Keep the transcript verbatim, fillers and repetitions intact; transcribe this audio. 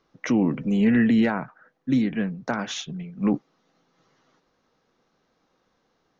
驻尼日利亚历任大使名录